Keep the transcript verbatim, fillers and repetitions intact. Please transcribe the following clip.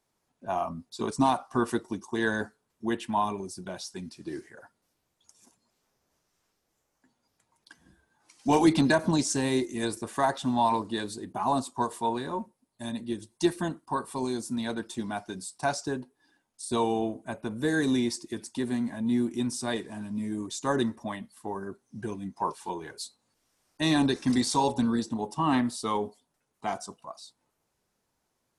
Um, so it's not perfectly clear which model is the best thing to do here. What we can definitely say is the fractional model gives a balanced portfolio, and it gives different portfolios than the other two methods tested. So at the very least, it's giving a new insight and a new starting point for building portfolios. And it can be solved in reasonable time, so that's a plus.